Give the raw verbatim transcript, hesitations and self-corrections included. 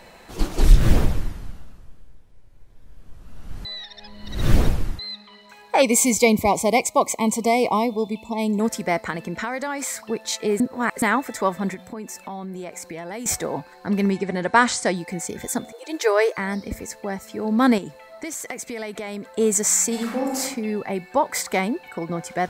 Hey, this is Jane for Outside Xbox, and today I will be playing Naughty Bear Panic in Paradise, which is now for twelve hundred points on the X B L A store. I'm going to be giving it a bash so you can see if it's something you'd enjoy and if it's worth your money. This X B L A game is a sequel to a boxed game called Naughty Bear